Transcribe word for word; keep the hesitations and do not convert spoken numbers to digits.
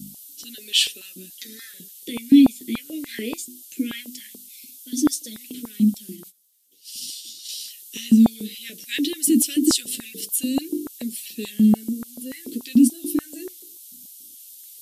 So eine Mischfarbe. Ah, dein neues Album heißt Primetime. Was ist dein Primetime? Also, ja, Primetime ist jetzt zwanzig Uhr fünfzehn im Fernsehen. Guckt ihr das noch, Fernsehen?